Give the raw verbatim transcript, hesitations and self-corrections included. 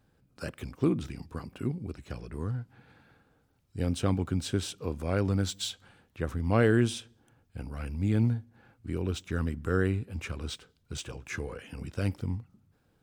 That concludes the impromptu with the Calidore. The ensemble consists of violinists Jeffrey Myers and Ryan Meehan, violist Jeremy Berry, and cellist Estelle Choi, and we thank them